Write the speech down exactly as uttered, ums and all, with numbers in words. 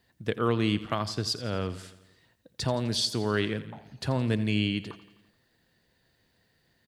the early process of telling the story, telling the need,